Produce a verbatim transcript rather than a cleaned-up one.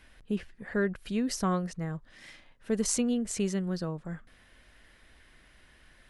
He f- heard few songs now, for the singing season was over.